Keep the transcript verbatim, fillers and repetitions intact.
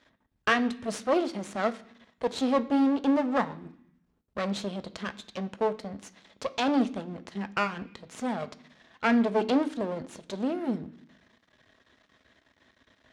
and persuaded herself that she had been in the wrong when she had attached importance to anything that her aunt had said under the influence of delirium.